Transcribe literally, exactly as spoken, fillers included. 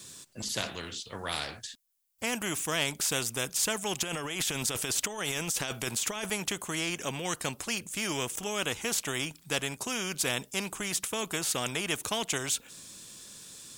and settlers arrived. Andrew Frank says that several generations of historians have been striving to create a more complete view of Florida history that includes an increased focus on native cultures.